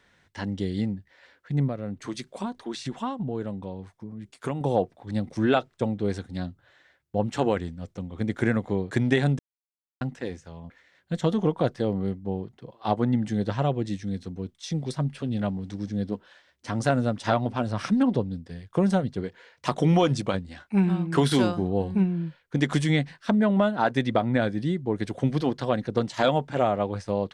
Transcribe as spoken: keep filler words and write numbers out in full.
단계인 흔히 말하는 조직화, 도시화 뭐 이런 거 그런 거가 없고 그냥 군락 정도에서 그냥 멈춰버린 어떤 거. 근데 그래놓고 근대 현대 상태에서 저도 그럴 것 같아요. 뭐 또 아버님 중에도 할아버지 중에도 뭐 친구 삼촌이나 뭐 누구 중에도 장사하는 사람, 자영업하는 사람 한 명도 없는데 그런 사람 있죠. 왜 다 공무원 집안이야. 음, 교수고. 음. 근데 그 중에 한 명만 아들이 막내 아들이 뭐 이렇게 좀 공부도 못하고 하니까 넌 자영업해라라고 해서